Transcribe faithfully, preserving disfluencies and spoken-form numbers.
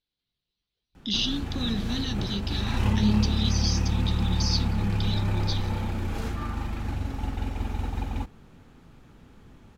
Jean-Paul Valabrega a été résistant durant la Seconde Guerre mondiale.